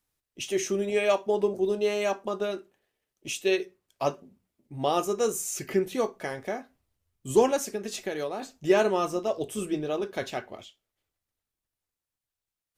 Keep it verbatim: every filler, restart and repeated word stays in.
İşte şunu niye yapmadın, bunu niye yapmadın? İşte mağazada sıkıntı yok kanka. Zorla sıkıntı çıkarıyorlar. Diğer mağazada otuz bin liralık kaçak var.